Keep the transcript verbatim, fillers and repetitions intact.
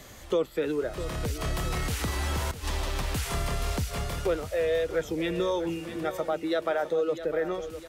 torceduras. Bueno, eh, resumiendo, un, una zapatilla para todos los terrenos,